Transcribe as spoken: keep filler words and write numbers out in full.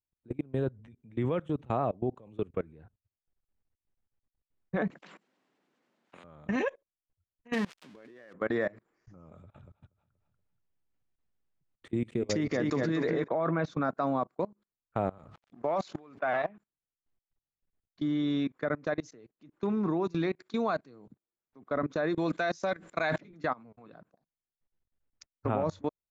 लेकिन मेरा लीवर जो था वो कमजोर पड़ गया। हाँ। बढ़िया है, बढ़िया है। हाँ, ठीक है भाई। ठीक है, तो फिर एक और मैं सुनाता हूँ आपको। हाँ। बॉस बोलता है कि कर्मचारी से कि तुम रोज लेट क्यों आते हो? तो कर्मचारी बोलता है सर ट्रैफिक जाम हो जाता है। तो हाँ। बॉस